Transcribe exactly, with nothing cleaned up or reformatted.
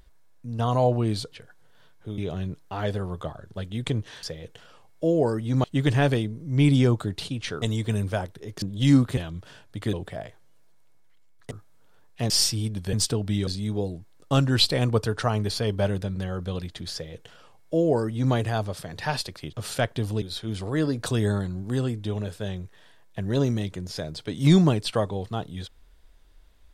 not always who in either regard. Like you can say it, or you might, you can have a mediocre teacher and you can in fact you can because okay and seed then still be you will understand what they're trying to say better than their ability to say it. Or you might have a fantastic teacher effectively who's really clear and really doing a thing and really making sense, but you might struggle not use